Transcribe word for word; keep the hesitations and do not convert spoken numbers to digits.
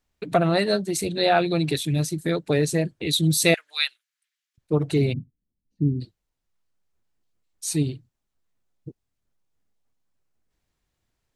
para no decirle algo ni que suene así feo, puede ser, es un ser bueno, porque sí, sí,